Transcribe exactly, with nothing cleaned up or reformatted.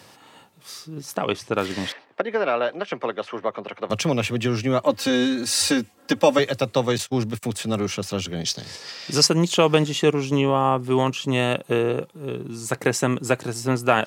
w stałej Straży Granicznej. Panie generale, na czym polega służba kontraktowa? Czym ona się będzie różniła od y, z typowej, etatowej służby funkcjonariusza Straży Granicznej? Zasadniczo będzie się różniła wyłącznie y, y, z zakresem, zakresem zda-